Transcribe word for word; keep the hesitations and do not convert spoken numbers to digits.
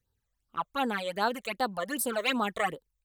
அப்பா நான் ஏதாவது கேட்டா பதில் சொல்லவே மாட்றாரு.